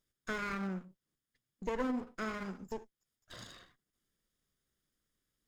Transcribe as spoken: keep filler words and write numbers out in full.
um, they don't, um, the,